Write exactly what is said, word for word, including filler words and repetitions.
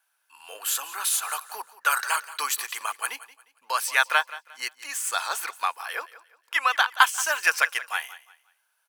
मौसम र सडकको डरलाग्दो स्थितिमा पनि बस यात्रा यति सहज रूपमा भयो कि म त आश्चर्यचकित भएँ।